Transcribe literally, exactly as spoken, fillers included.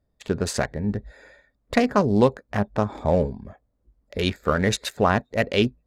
to the second, take a look at the home. A furnished flat at eight